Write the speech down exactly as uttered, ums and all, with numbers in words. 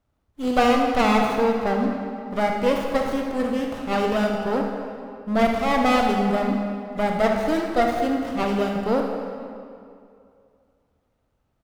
हिमाल कारसोकम र त्यसपछि पूर्वी थाइल्यान्डको मथामालिङ्गम र दक्षिण पश्चिम थाइल्यान्डको